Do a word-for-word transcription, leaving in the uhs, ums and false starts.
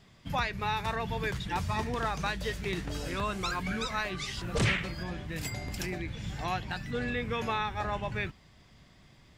five mga karopa webs, napakamura, budget meal. Ayun, mga blue eyes, Labrador Golden, three weeks. O, tatlong linggo mga karopa webs.